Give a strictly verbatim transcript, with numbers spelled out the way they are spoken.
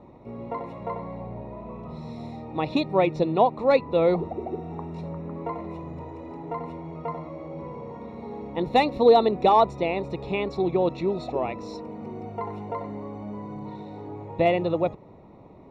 My hit rates are not great though. And thankfully I'm in guard stance to cancel your dual strikes. Bad end of the weapon.